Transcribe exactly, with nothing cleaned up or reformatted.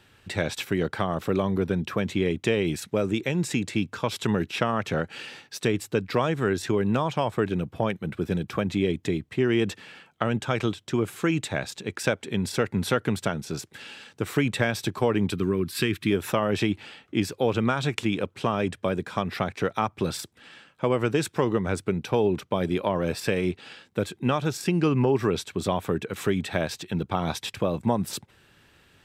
test for your car for longer than twenty-eight days. Well, the N C T customer charter states that drivers who are not offered an appointment within a twenty-eight day period are entitled to a free test, except in certain circumstances. The free test, according to the Road Safety Authority, is automatically applied by the contractor Applus. However, this programme has been told by the R S A that not a single motorist was offered a free test in the past twelve months.